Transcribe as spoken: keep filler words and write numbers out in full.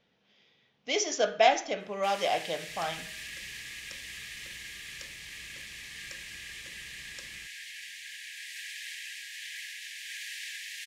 This is the best tempura that I can find.